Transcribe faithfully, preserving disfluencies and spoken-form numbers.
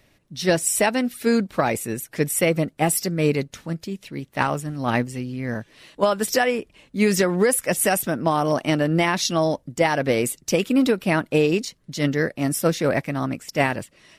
Just seven food prices could save an estimated twenty-three thousand lives a year. Well, the study used a risk assessment model and a national database, taking into account age, gender, and socioeconomic status.